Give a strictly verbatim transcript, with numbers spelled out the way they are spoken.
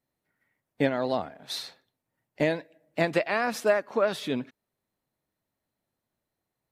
in our lives? And, and to ask that question,